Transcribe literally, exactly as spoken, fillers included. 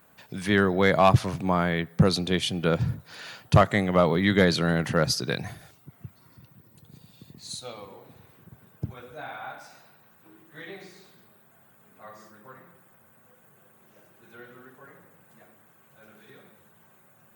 veer way off of my presentation to talking about what you guys are interested in. So, with that, greetings. Are we recording? Is there a recording? Yeah. And a video?